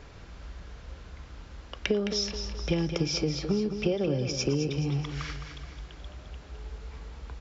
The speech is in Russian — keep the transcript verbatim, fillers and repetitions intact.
Пес, пятый сезон, первая серия.